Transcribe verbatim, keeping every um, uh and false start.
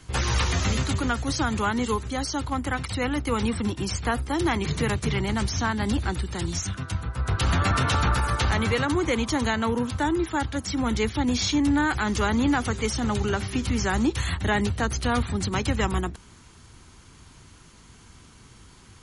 Tokona kosa androany ireo mpiasa kontraktuel teo anivon'ny Instat na ny fitoeram-pirenena misahana ny Antotanisa. Any ivelany moa dia nitrangana horohorontany ny faritra atsimo andrefa ny Chine androany nahafatesana olona fito izany raha nitatitra vonjy maika avy amana